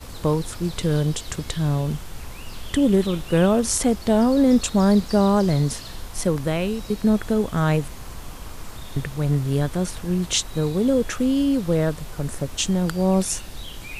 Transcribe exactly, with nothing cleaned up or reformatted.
Both returned to town. Two little girls sat down and twined garlands, so they did not go either. And when the others reached the willow tree where the confectioner was,